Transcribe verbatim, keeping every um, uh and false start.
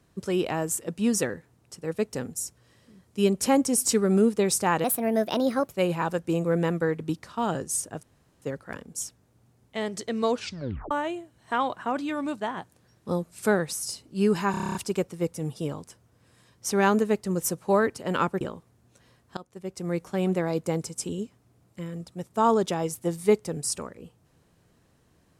simply as abuser to their victims. The intent is to remove their status and remove any hope they have of being remembered because of their crimes. And emotional, why? How, how do you remove that? Well, first, you have to get the victim healed. Surround the victim with support and opportunity. Help the victim reclaim their identity and mythologize the victim story.